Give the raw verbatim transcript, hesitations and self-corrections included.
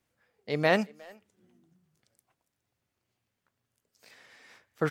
Amen? Amen.